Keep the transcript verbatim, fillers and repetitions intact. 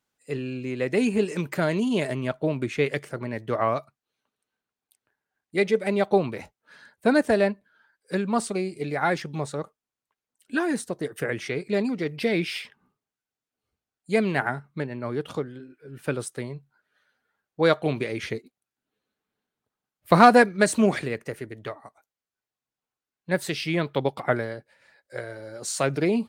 اللي لديه الإمكانية أن يقوم بشيء أكثر من الدعاء يجب أن يقوم به. فمثلا المصري اللي عايش بمصر لا يستطيع فعل شيء لأن يوجد جيش يمنعه من أنه يدخل فلسطين ويقوم بأي شيء، فهذا مسموح لي يكتفي بالدعاء. نفس الشيء ينطبق على الصدري